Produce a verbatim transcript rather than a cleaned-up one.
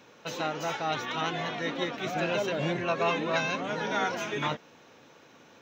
शारदा का स्थान है, देखिए किस तरह से भीड़ लगा हुआ है।